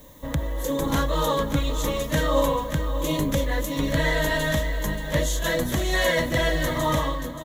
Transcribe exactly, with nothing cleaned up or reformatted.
تو هوا پیچیده و این بی‌نظیره، عشق توی دلها